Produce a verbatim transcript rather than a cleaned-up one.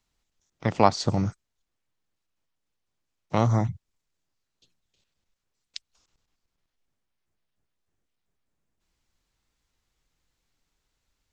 A inflação, né? Aham.